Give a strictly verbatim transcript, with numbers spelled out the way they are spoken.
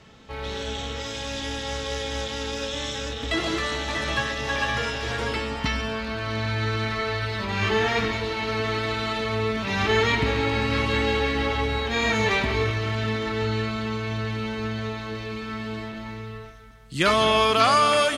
یارا